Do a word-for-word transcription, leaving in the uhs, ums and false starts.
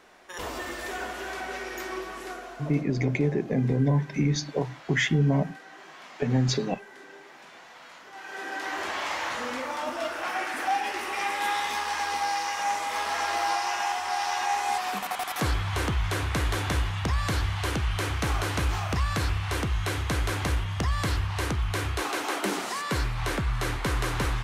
The city is located in the northeast of Oshima Peninsula.